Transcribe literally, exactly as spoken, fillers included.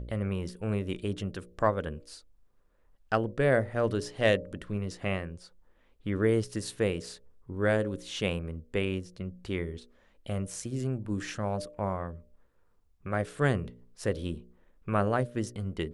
enemy is only the agent of Providence. Albert held his head between his hands. He raised his face, red with shame and bathed in tears, and seizing Bouchon's arm, "My friend," said he, "my life is ended.